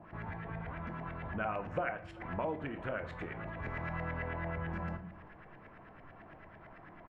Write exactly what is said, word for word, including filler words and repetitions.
Now that's multitasking.